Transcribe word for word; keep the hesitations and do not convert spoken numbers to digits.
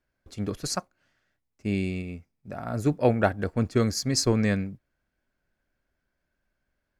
trình độ xuất sắc thì đã giúp ông đạt được huân chương Smithsonian.